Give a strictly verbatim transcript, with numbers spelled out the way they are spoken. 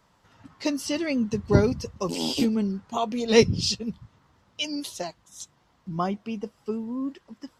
Considering the growth of human population, insects might be the food of the